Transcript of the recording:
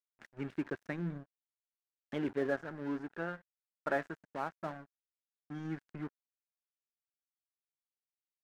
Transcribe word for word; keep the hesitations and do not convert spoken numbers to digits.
significa sem mim. Ele fez essa música para essa situação. E isso